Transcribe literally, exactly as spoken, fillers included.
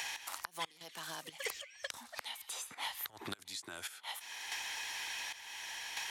Avant l'irréparable. trente-neuf dix-neuf. trente-neuf dix-neuf.